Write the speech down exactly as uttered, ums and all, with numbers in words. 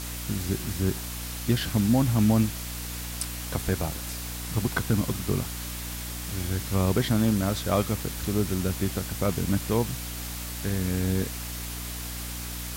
זה, זה, יש המון המון קפה בארץ. תרבות קפה מאוד גדולה. וכבר הרבה שנים מאז שהארקאפ התחילו את זה, לדעתי את הקפה באמת טוב.